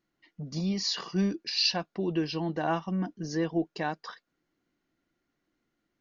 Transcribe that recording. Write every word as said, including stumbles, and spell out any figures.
dix rue Chapeau de Gendarme, zéro quatre,